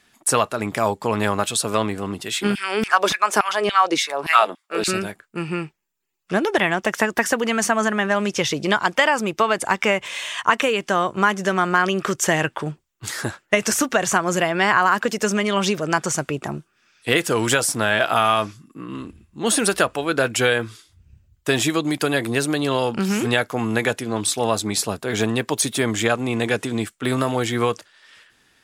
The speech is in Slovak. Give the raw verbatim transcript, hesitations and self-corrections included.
celá tá linka okolo neho, na čo sa veľmi, veľmi tešíme. Mm-hmm. Alebo že on sa oženil a odišiel, hej? Áno, presne mm-hmm. tak. Mm-hmm. No dobre, no tak, tak, tak sa budeme samozrejme veľmi tešiť. No a teraz mi povedz, aké, aké je to mať doma malinkú dcérku. Je to super samozrejme, ale ako ti to zmenilo život, na to sa pýtam. Je to úžasné a musím zatiaľ povedať, že ten život mi to nejak nezmenilo mm-hmm. v nejakom negatívnom slova zmysle, takže nepociťujem žiadny negatívny vplyv na môj život.